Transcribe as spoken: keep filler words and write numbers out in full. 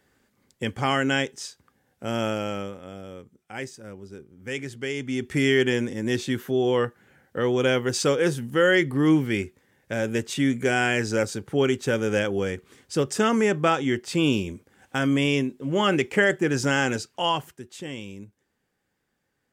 Empower Nights. Uh, uh, Ice uh, was it Vegas Baby appeared in, in issue four or whatever. So it's very groovy uh, that you guys uh, support each other that way. So tell me about your team. I mean, one, the character design is off the chain.